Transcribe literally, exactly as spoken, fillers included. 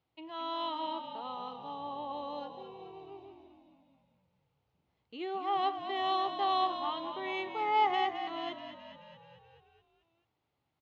of the lowly. You have filled the hungry with good